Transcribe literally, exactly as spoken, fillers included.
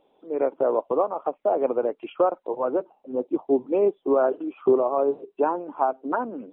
میرسه و خدا نخواسته اگر در یک کشور وضعیت امنیتی خوب نیست و این شعله های جنگ حتما